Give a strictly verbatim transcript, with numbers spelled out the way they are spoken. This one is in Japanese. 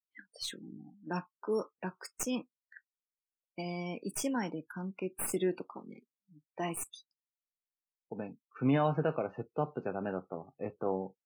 私はもう楽、楽ちん。えー、一枚で完結するとかね、大好き。ごめん。組み合わせだからセットアップじゃダメだったわ。えっと、